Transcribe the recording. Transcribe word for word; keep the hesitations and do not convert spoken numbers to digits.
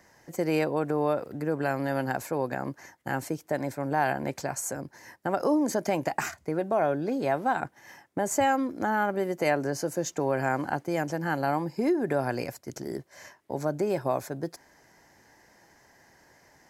till det och då grubblade han över den här frågan när han fick den ifrån läraren i klassen. När han var ung så tänkte jag, ah, det är väl bara att leva. Men sen när han har blivit äldre så förstår han att det egentligen handlar om hur du har levt ditt liv och vad det har för betydelse.